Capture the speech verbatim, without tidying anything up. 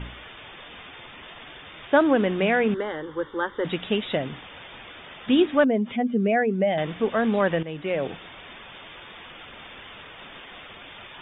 Some women marry men with less education. These women tend to marry men who earn more than they do.